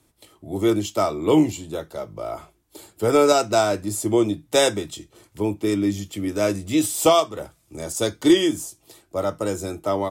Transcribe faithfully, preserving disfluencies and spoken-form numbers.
O governo está longe de acabar. Fernando Haddad e Simone Tebet vão ter legitimidade de sobra nessa crise para apresentar uma